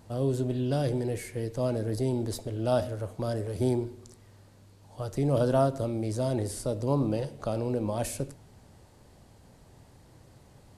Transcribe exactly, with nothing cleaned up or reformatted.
औज़ु बिल्लाहि मिनश्शैतानिर्रजीम बिस्मिल्लाहिर्रहमानिर्रहीम। ख़वातीन व हज़रात, हम मीज़ान हिस्सा दोम में कानून माशरत